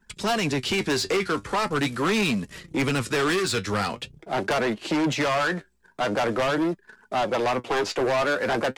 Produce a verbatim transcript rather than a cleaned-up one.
planning to keep his acre property green, even if there is a drought. I've got a huge yard, I've got a garden, I've got a lot of plants to water, and I've got